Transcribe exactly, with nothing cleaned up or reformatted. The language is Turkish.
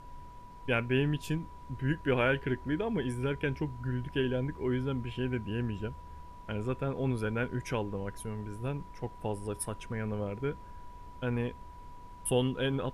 Yani benim için büyük bir hayal kırıklığıydı ama izlerken çok güldük, eğlendik. O yüzden bir şey de diyemeyeceğim. Hani zaten on üzerinden üç aldı maksimum bizden. Çok fazla saçma yanı vardı. Hani son en